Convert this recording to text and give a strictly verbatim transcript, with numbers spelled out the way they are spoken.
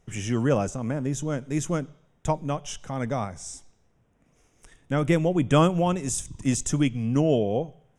you'll realize, oh man, these weren't these weren't top-notch kind of guys. Now again, what we don't want is, is to ignore